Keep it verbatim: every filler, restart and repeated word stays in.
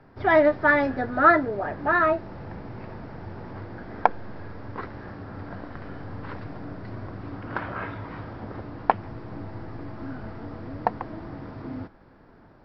Try to find the manual. Bye.